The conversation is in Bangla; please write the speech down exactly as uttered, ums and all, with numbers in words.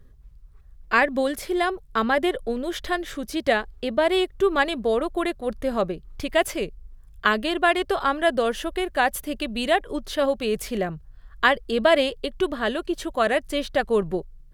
আর বলছিলাম আমাদের অনুষ্ঠান সূচীটা এবারে একটু মানে বড় করে করতে হবে, ঠিক আছে? আগেরবারে তো আমরা দর্শকের কাছ থেকে বিরাট উৎসাহ পেয়েছিলাম, আর এবারে একটু ভালো কিছু করার চেষ্টা করব।